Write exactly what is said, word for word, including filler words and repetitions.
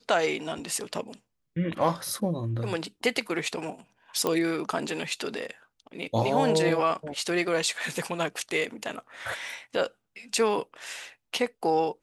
体なんですよ、多分。うん、あ、そうなんだ。でも出てくる人もそういう感じの人で、に、日本人あはあ、一人ぐらいしか出てこなくて、みたいな。じゃあ一応結構